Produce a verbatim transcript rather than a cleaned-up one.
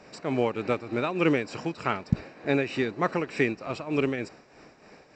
kan worden dat het met andere mensen goed gaat. En dat je het makkelijk vindt als andere mensen